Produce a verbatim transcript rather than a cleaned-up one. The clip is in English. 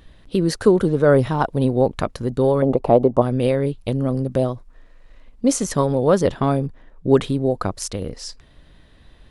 He was cool to the very heart when he walked up to the door indicated by Mary and rung the bell. Missus Helmer was at home. Would he walk upstairs?